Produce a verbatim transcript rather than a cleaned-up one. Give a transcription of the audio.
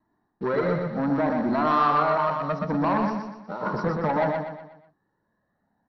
وايه ونبدل. انا مسك الماوس خسرت والله